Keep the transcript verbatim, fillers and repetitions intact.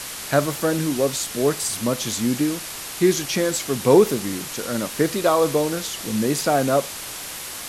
Have a friend who loves sports as much as you do? Here's a chance for both of you to earn a fifty dollars bonus when they sign up